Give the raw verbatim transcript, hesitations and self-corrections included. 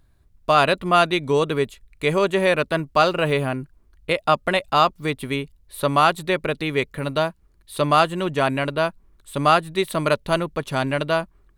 ਭਾਰਤ ਮਾਂ ਦੀ ਗੋਦ ਵਿੱਚ ਕਿਹੋ ਜਿਹੇ ਰਤਨ ਪਲ ਰਹੇ ਹਨ, ਇਹ ਆਪਣੇ ਆਪ ਵਿੱਚ ਵੀ ਸਮਾਜ ਦੇ ਪ੍ਰਤੀ ਵੇਖਣ ਦਾ, ਸਮਾਜ ਨੂੰ ਜਾਣਨ ਦਾ, ਸਮਾਜ ਦੀ ਸਮਰੱਥਾ ਨੂੰ ਪਛਾਣਨ ਦਾ,